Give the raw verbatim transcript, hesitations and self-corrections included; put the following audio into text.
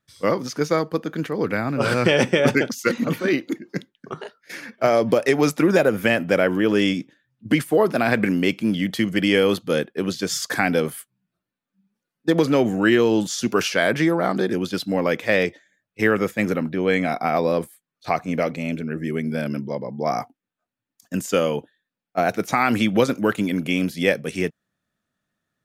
Well, just guess I'll put the controller down and uh, accept my fate. uh, but it was through that event that I really, before then I had been making YouTube videos, but it was just kind of, there was no real super strategy around it. It was just more like, hey, here are the things that I'm doing. I, I love talking about games and reviewing them and blah, blah, blah. And so uh, at the time, he wasn't working in games yet, but he had